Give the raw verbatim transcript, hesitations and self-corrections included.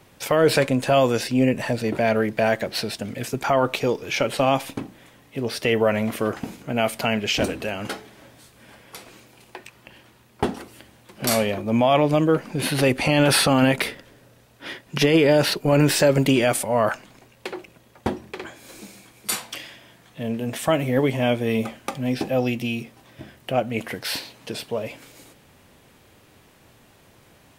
As far as I can tell, this unit has a battery backup system. If the power kill shuts off, it'll stay running for enough time to shut it down. Oh yeah, the model number, this is a Panasonic J S one seventy F R. And in front here we have a nice L E D dot matrix display.